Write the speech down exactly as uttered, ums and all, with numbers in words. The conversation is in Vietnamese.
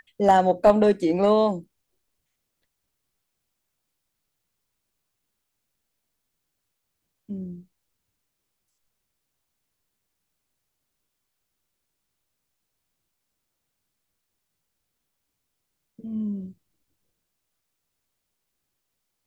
là một công đôi chuyện luôn. Ừ. Ừ.